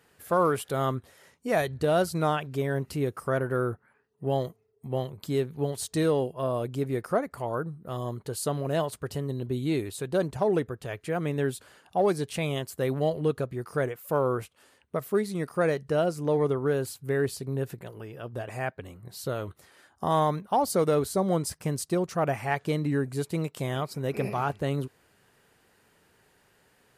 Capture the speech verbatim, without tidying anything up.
First, um, yeah, it does not guarantee a creditor won't won't give won't still uh, give you a credit card um, to someone else pretending to be you. So it doesn't totally protect you. I mean, there's always a chance they won't look up your credit first, but freezing your credit does lower the risk very significantly of that happening. So um, also, though, someone can still try to hack into your existing accounts and they can buy things.